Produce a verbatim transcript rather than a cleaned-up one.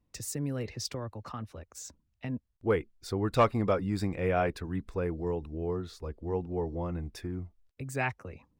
to simulate historical conflicts. And wait, so we're talking about using A I to replay world wars like World War One and Two? Exactly.